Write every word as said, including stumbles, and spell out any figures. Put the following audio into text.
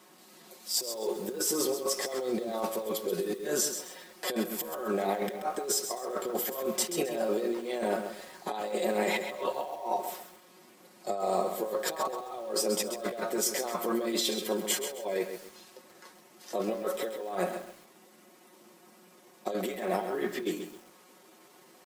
So this is what's coming down, folks, but it is confirmed. Now, I got this article from Tina of Indiana, I, and I held off uh, for a couple hours until I got this confirmation from Troy of North Carolina. Again, I repeat,